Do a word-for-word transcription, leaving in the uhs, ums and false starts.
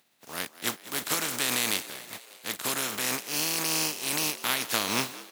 right? It, it could have been anything. It could have been any any item